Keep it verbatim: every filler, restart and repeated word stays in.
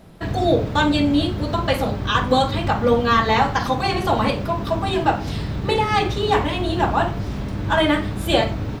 กูตอนเย็นนี้กูต้องไปส่งอาร์ตเวิร์กให้กับโรงงานแล้วแต่เขาก็ยังไม่ส่งมาให้เขาก็ยังแบบไม่ได้พี่อยากได้นี้แบบว่าอะไรนะเสีย